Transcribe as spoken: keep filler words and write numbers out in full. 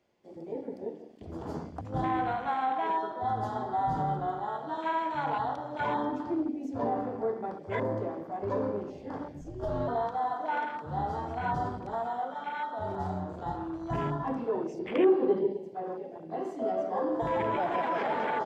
in the neighborhood. La la la la la la la la la la la la. You couldn't be so happy for my birthday on Friday with insurance. La la la la la la la la la la. I could always move for the tickets if I don't get my medicine next month.